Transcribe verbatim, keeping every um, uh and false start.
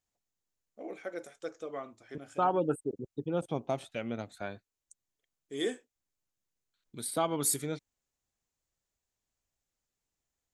اول حاجه تحتاج طبعا طحينه خام. صعبة، بس بس في ناس ما بتعرفش تعملها في ساعات. ايه. مش صعبة بس في ناس.